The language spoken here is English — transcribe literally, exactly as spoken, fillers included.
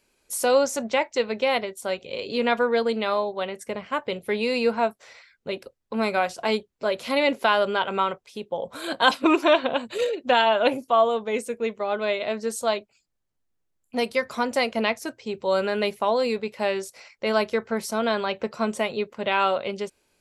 so subjective. Again, it's like you never really know when it's going to happen. For you, you have like, oh my gosh, I like can't even fathom that amount of people um, that like follow basically Broadway. I'm just like, like your content connects with people, and then they follow you because they like your persona and like the content you put out, and just